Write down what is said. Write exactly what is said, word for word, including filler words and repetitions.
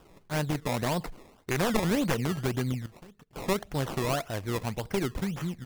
indépendante. Et l'an dernier, Yannick de deux mille dix-sept, choc point c a avait remporté le prix du